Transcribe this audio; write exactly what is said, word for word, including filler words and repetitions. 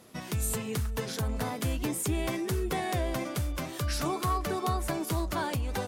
сүйікті жанға деген сенімді жоғалтып алсаң сол қайғы